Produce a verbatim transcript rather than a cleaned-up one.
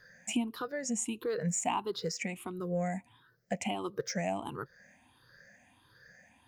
He uncovers a secret and savage history from the war, a tale of betrayal and re-